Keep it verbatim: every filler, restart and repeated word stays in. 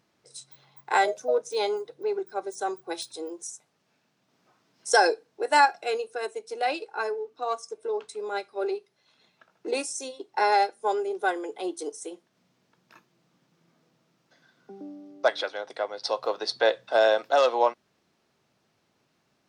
And towards the end, we will cover some questions. So without any further delay, I will pass the floor to my colleague, Lucy uh, from the Environment Agency. Thanks, Jasmine. I think I'm going to talk over this bit. Um, hello, everyone.